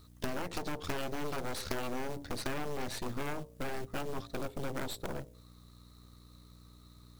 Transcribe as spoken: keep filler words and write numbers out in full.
برای کتاب خریدن، لباس خریدن، پسرم مسیحا رنگ‌های مختلف لباس داره.